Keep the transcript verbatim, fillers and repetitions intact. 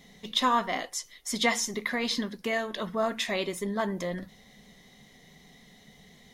Charvet suggested the creation of the Guild of World Traders in London.